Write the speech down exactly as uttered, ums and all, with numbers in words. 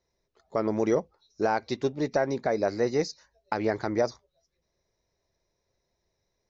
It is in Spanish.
Cuando murió, la actitud británica y las leyes habían cambiado.